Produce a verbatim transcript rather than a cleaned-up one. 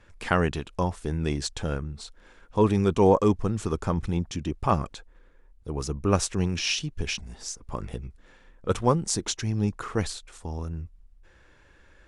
carried it off in these terms, holding the door open for the company to depart. There was a blustering sheepishness upon him, at once extremely crestfallen.